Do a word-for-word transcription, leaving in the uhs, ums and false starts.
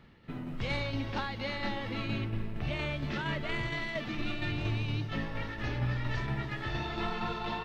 Dzień panierii, dzień panierii.